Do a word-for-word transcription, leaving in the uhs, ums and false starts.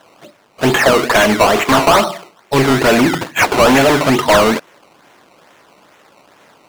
enthält keinen Weichmacher und unterliegt strengeren Kontrollen.